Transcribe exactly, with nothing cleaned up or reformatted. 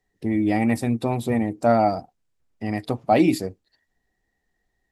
que vivían en ese entonces en esta, en estos países.